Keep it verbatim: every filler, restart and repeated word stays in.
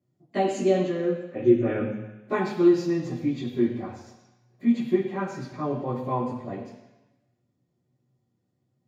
Thanks again, Drew. Thank you, Pam. Thanks for listening to Future Foodcast. Future Foodcast is powered by Farm to Plate.